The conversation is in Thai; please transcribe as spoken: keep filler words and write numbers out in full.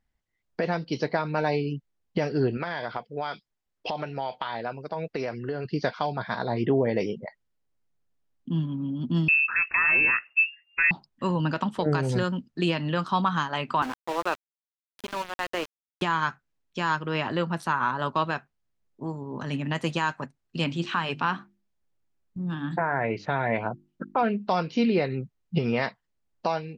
ไปทำกิจกรรมอะไรอย่างอื่นมากอะครับเพราะว่าพอมันมปลายแล้วมันก็ต้องเตรียมเรื่องที่จะเข้ามหาลัยด้วยอะไรอย่างเงี้ยอืมอืมเออมันก็ต้องโฟกัสเรื่องเรียนเรื่องเข้ามหาลัยก่อนอะเพราะว่าแบบที่นู่นมันน่าจะยากยากด้วยอะเรื่องภาษาแล้วก็แบบอู้อะไรเงี้ยมันน่าจะยากกว่าเรียนที่ไทยปะใช่ไหมใช่ใช่ครับตอนตอนที่เรียนอย่างเงี้ยตอน